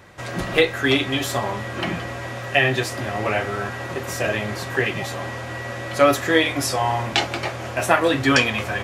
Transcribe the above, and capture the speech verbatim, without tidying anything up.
hit create new song, and just, you know, whatever, hit the settings, create new song. So it's creating the song. That's not really doing anything.